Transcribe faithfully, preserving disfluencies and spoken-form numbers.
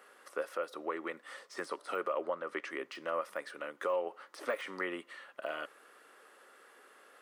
their first away win since October, a one nil victory at Genoa thanks to an own goal. Deflection really uh,